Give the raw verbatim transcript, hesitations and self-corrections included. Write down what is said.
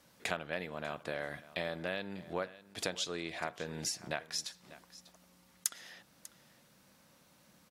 kind of anyone out there, and then what potentially happens next.